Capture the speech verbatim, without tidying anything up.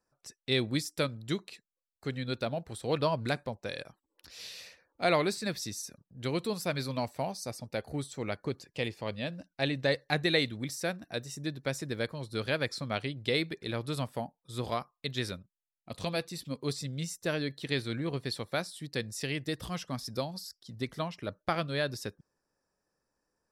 et Winston Duke, connu notamment pour son rôle dans Black Panther. Alors, le synopsis. De retour dans sa maison d'enfance, à Santa Cruz sur la côte californienne, Adelaide Wilson a décidé de passer des vacances de rêve avec son mari, Gabe, et leurs deux enfants, Zora et Jason. Un traumatisme aussi mystérieux qu'irrésolu refait surface suite à une série d'étranges coïncidences qui déclenchent la paranoïa de cette